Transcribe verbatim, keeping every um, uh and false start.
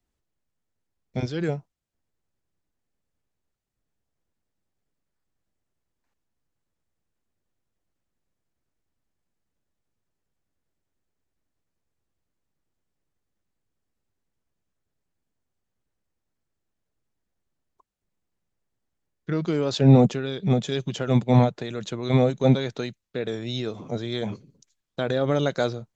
¿En serio? Creo que hoy va a ser noche de, noche de escuchar un poco más a Taylor, che, porque me doy cuenta que estoy perdido. Así que, tarea para la casa.